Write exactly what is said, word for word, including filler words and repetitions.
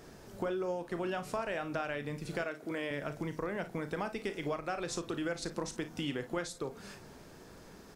Quello che vogliamo fare è andare a identificare alcune, alcuni problemi, alcune tematiche e guardarle sotto diverse prospettive. Questo